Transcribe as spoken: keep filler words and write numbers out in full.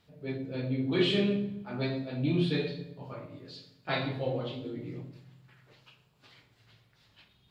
with a new question and with a new set of ideas. Thank you for watching the video.